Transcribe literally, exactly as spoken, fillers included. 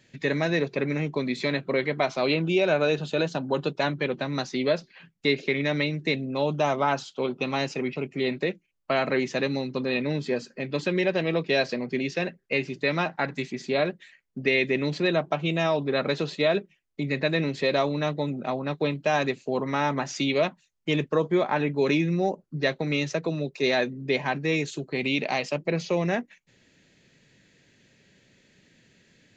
tema de los términos y condiciones, porque ¿qué pasa? Hoy en día las redes sociales se han vuelto tan, pero tan masivas que genuinamente no da abasto el tema del servicio al cliente para revisar un montón de denuncias. Entonces mira también lo que hacen, utilizan el sistema artificial de denuncia de la página o de la red social, intentan denunciar a una, a una cuenta de forma masiva y el propio algoritmo ya comienza como que a dejar de sugerir a esa persona